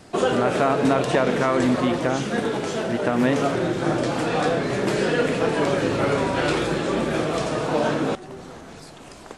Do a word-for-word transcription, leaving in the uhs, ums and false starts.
Nasza narciarka olimpijka. Witamy.